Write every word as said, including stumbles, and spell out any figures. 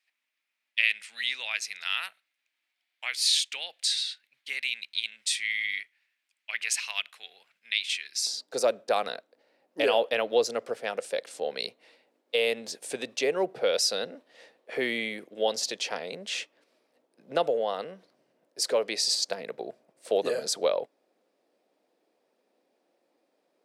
and realizing that, I've stopped getting into, I guess, hardcore niches. Because I'd done it, and, yeah. and it wasn't a profound effect for me. And for the general person who wants to change, number one, it's got to be sustainable for them yeah. as well.